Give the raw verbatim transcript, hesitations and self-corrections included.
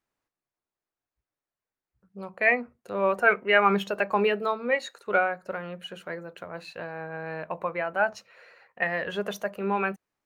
Okej, to to ja mam jeszcze taką jedną myśl, która która mi przyszła, jak zaczęłaś, e, opowiadać, e, że też taki moment